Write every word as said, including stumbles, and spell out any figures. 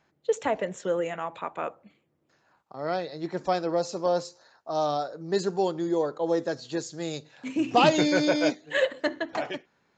Just type in Swilly and I'll pop up. All right. And you can find the rest of us uh, miserable in New York. Oh, wait, that's just me. Bye. Bye.